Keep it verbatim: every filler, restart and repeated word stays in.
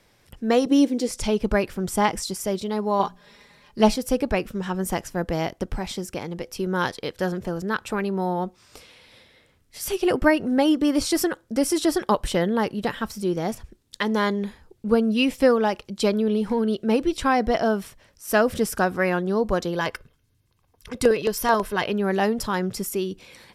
Maybe even just take a break from sex. Just say, do you know what? Let's just take a break from having sex for a bit. The pressure's getting a bit too much. It doesn't feel as natural anymore. Just take a little break. Maybe this just an this is just an option. Like, you don't have to do this. And then when you feel like genuinely horny, maybe try a bit of self-discovery on your body. Like, do it yourself, like in your alone time, to see